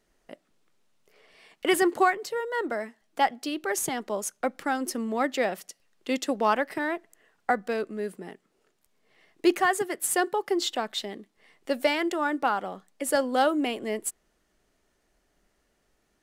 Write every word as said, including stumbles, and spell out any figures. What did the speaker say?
It is important to remember that deeper samples are prone to more drift due to water current or boat movement. Because of its simple construction, the Van Doren bottle is a low-maintenance